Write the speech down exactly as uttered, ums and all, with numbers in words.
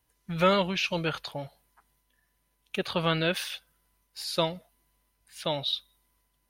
vingt rue Chambertrand, quatre-vingt-neuf, cent, Sens